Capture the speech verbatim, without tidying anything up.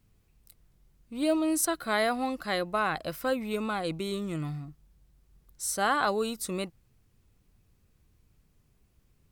Wiem nsakrae ho nkaebɔ a ɛfa wiem a ɛbɛyɛ nwunu ho. Saa awɔ yi tumi